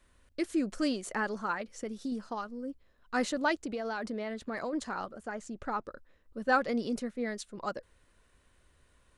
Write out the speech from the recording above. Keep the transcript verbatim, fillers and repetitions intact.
"If you please, Adelheid," said he haughtily, "I should like to be allowed to manage my own child as I see proper, without any interference from others."